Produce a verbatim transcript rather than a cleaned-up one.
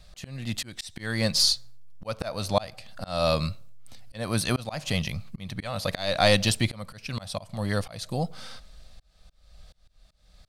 opportunity to experience what that was like. Um, and it was, it was life-changing. I mean, to be honest, like I, I had just become a Christian my sophomore year of high school.